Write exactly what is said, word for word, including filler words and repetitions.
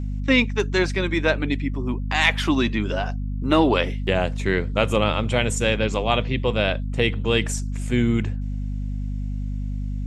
think that there's going to be that many people who actually do that. No way. Yeah, true. That's what I'm trying to say. There's a lot of people that take Blake's food